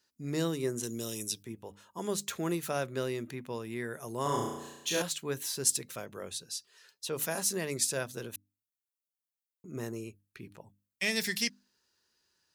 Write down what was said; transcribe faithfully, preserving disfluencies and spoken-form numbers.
millions and millions of people, almost twenty-five million people a year alone, just with cystic fibrosis. So fascinating stuff that affects many people. And if you're keeping